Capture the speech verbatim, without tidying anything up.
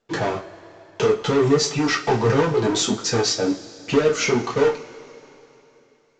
to to jest już ogromnym sukcesem, pierwszym krokiem